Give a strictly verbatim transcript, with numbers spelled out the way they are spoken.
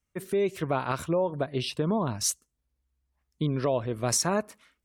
فکر و اخلاق و اجتماع است. این راه وسط